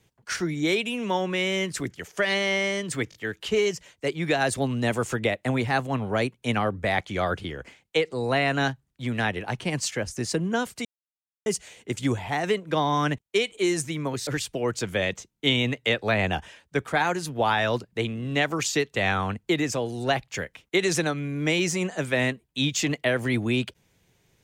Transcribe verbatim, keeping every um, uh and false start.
creating moments with your friends, with your kids that you guys will never forget. And we have one right in our backyard here. Atlanta United. I can't stress this enough to you guys. If you haven't gone, it is the most sports event in Atlanta. The crowd is wild. They never sit down. It is electric. It is an amazing event each and every week.